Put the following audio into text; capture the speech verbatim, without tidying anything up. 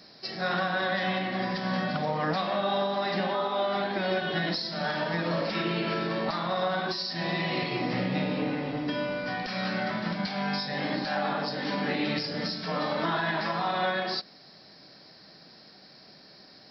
Time for all your goodness I will keep on singing. Ten thousand reasons for my heart.